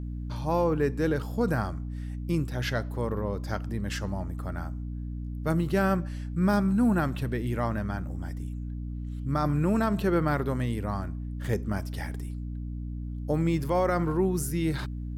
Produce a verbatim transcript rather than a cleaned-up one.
حال دل خودم این تشکر رو تقدیم شما میکنم و میگم ممنونم که به ایران من اومدین. ممنونم که به مردم ایران خدمت کردین. امیدوارم روزی